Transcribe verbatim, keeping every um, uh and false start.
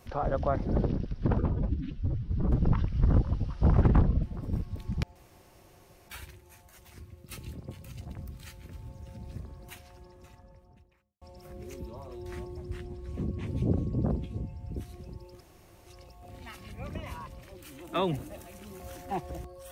Thoại ra quay. Ông